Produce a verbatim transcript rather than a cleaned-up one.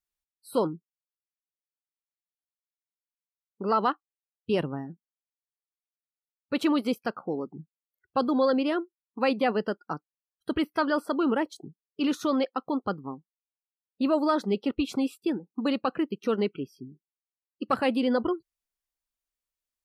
Сон. Глава первая. Почему здесь так холодно? Подумала Мириам, войдя в этот ад, что представлял собой мрачный и лишенный окон подвал. Его влажные кирпичные стены были покрыты черной плесенью и походили на бронзу